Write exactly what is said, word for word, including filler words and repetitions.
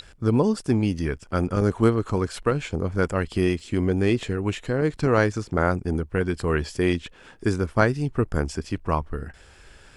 The most immediate and unequivocal expression of that archaic human nature which characterizes man in the predatory stage is the fighting propensity proper.